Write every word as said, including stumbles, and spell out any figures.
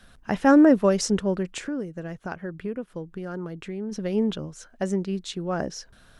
I found my voice and told her truly that I thought her beautiful beyond my dreams of angels, as indeed she was.